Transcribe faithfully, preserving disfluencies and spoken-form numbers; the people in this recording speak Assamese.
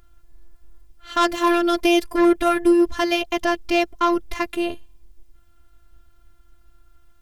সাধাৰণতে কোৰ্টৰ দুয়োফালে এটা টেপ আউট থাকে।